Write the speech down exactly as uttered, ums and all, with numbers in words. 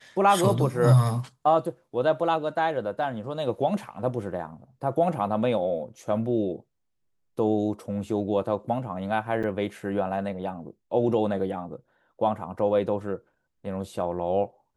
布拉格首都不是啊，啊，对，我在布拉格待着的，但是你说那个广场它不是这样的，它广场它没有全部都重修过，它广场应该还是维持原来那个样子，欧洲那个样子，广场周围都是那种小楼，